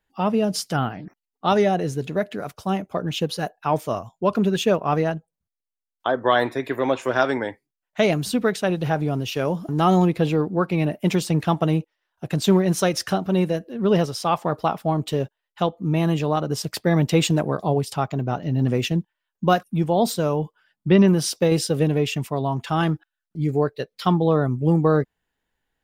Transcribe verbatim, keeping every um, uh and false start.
Aviad Stein. Aviad is the Director of Client Partnerships at Alpha. Welcome to the show, Aviad. Hi, Brian. Thank you very much for having me. Hey, I'm super excited to have you on the show, not only because you're working in an interesting company, a consumer insights company that really has a software platform to help manage a lot of this experimentation that we're always talking about in innovation, but you've also been in this space of innovation for a long time. You've worked at Tumblr and Bloomberg.